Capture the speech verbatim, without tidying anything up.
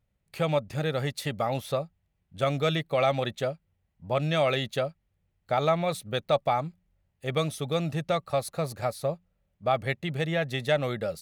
ମୁଖ୍ୟ ମଧ୍ୟରେ ରହିଛି ବାଉଁଶ, ଜଙ୍ଗଲୀ କଳା ମରିଚ, ବନ୍ୟ ଅଳେଇଚ, କାଲାମସ୍ ବେତ ପାମ୍ ଏବଂ ସୁଗନ୍ଧିତ ଖସ୍ ଖସ୍ ଘାସ ବା ଭେଟିଭେରିଆ ଜିଜାନୋଇଡସ୍ ।